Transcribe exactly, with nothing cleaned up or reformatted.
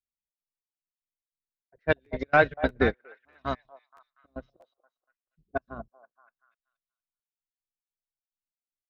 अच्छा, लिंगराज मंदिर। हाँ हाँ हाँ हाँ हाँ,